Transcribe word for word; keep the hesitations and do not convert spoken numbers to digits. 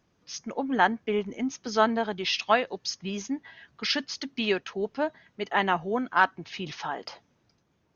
Im Umland bilden insbesondere die Streuobstwiesen geschützte Biotope mit einer hohen Artenvielfalt.